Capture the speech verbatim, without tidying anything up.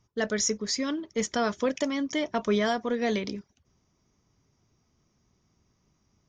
La persecución estaba fuertemente apoyada por Galerio.